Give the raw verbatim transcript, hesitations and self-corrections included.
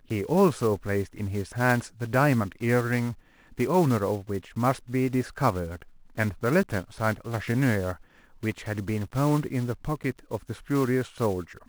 He also placed in his hands the diamond earring, the owner of which must be discovered, and the letter signed Lacheneur, which had been found in the pocket of the spurious soldier.